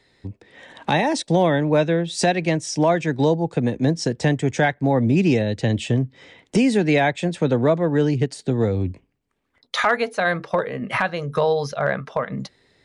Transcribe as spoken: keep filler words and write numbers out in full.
I asked Lauren whether, set against larger global commitments that tend to attract more media attention, these are the actions where the rubber really hits the road. Targets are important. Having goals are important.